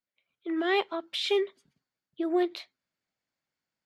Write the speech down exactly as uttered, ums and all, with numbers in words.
In my option, you went